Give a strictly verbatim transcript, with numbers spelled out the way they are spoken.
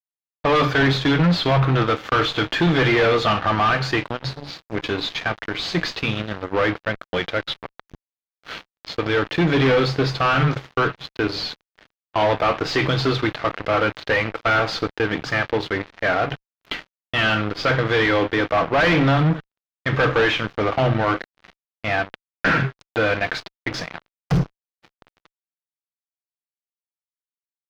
Hello theory students, welcome to the first of two videos on harmonic sequences, which is chapter sixteen in the Roig-Frankfurter textbook. So there are two videos this time. The first is all about the sequences we talked about it today in class with the examples we had. And the second video will be about writing them in preparation for the homework and the next exam.